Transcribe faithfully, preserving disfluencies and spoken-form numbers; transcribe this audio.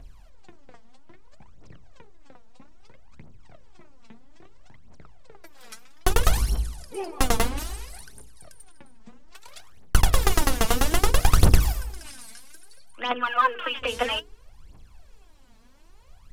nine one one, please state the name.